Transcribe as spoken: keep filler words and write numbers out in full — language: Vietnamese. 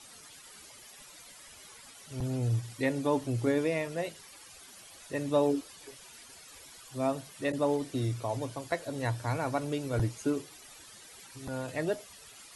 Ừm, Đen Vâu cùng quê với em đấy. Đen Vâu vâng, Đen Vâu thì có một phong cách âm nhạc khá là văn minh và lịch sự. Ờ, em rất